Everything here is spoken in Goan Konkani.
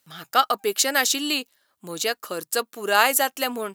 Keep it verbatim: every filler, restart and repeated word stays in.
म्हाका अपेक्षा नाशिल्ली म्हजे खर्च पुराय जातले म्हूण.